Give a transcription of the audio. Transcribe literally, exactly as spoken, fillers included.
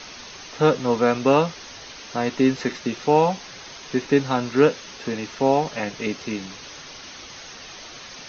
third November nineteen sixty-four, fifteen hundred, twenty-four and eighteen.